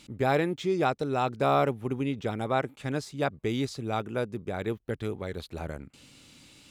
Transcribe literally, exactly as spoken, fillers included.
بیٛارٮ۪ن چھِ یا تہِ لاگ دار، وُڑوٕنہِ جاناوار کھٮ۪نَس یا بیٚیِس لاگہٕ لد بیٛارِ پٮ۪ٹھ وایرس لاران۔